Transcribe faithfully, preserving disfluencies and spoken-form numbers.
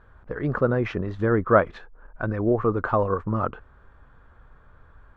Their inclination is very great, and their water the colour of mud.